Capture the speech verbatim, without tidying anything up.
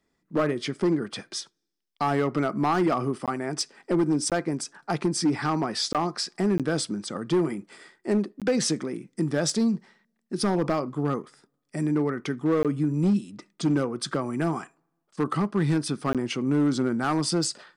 right at your fingertips. I open up my Yahoo Finance, and within seconds, I can see how my stocks and investments are doing. And basically, investing, it's all about growth. And in order to grow, you need to know what's going on. For comprehensive financial news and analysis,